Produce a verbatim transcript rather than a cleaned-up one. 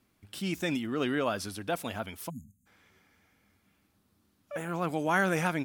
The key thing that you really realize is they're definitely having fun. And you're like, well, why are they having